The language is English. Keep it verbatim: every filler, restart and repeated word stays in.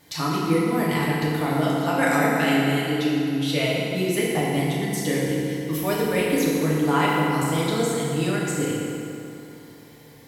Tommy Beardmore and Adam DiCarlo. Cover art by Amanda June Boucher. Music by Benjamin Sterling. Before the Break is recorded live from Los Angeles and New York City.